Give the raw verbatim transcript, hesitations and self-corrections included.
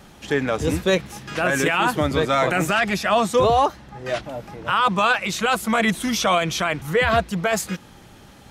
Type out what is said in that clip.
stehen lassen. Respekt. Das Ehrlich, ja, muss man so sagen. Das sage ich auch so. Doch? Ja, okay, aber ich lasse mal die Zuschauer entscheiden. Wer hat die besten